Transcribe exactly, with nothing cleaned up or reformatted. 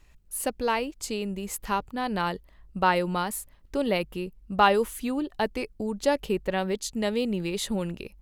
Supply chain ਦੀ ਸਥਾਪਨਾ ਨਾਲ biomass ਤੋਂ ਲੈ ਕੇ ਬਾਇਓਫਿਊਲ ਅਤੇ ਊਰਜਾ ਖੇਤਰਾਂ ਵਿੱਚ ਨਵੇਂ ਨਿਵੇਸ਼ ਹੋਣਗੇ।